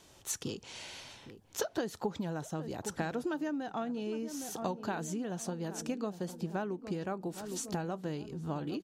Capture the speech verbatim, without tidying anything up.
Co to jest kuchnia lasowiacka? Rozmawiamy o niej z okazji Lasowiackiego Festiwalu Pierogów w Stalowej Woli,